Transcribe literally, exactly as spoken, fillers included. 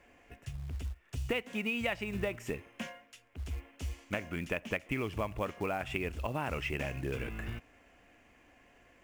Tedd ki díjas indexet! Megbüntettek tilosban parkolásért a városi rendőrök.